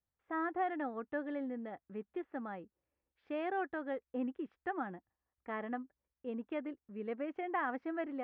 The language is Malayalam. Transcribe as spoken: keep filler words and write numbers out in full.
സാധാരണ ഓട്ടോകളിൽ നിന്ന് വ്യത്യസ്തമായി, ഷെയർ ഓട്ടോകൾ എനിക്ക് ഇഷ്ടമാണ്, കാരണം എനിക്ക് അതിൽ വിലപേശേണ്ട ആവശ്യം വരില്ല.